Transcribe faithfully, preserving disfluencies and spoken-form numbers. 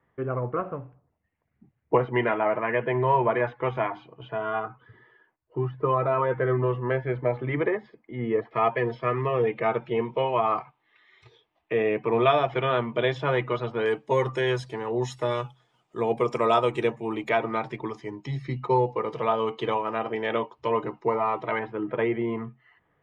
de largo plazo? Pues mira, la verdad que tengo varias cosas. O sea, justo ahora voy a tener unos meses más libres y estaba pensando dedicar tiempo a, eh, por un lado, hacer una empresa de cosas de deportes que me gusta. Luego, por otro lado, quiero publicar un artículo científico. Por otro lado, quiero ganar dinero todo lo que pueda a través del trading.